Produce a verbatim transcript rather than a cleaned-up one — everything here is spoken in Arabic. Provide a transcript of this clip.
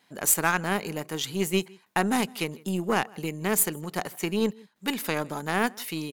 أسرعنا إلى تجهيز أماكن إيواء للناس المتأثرين بالفيضانات في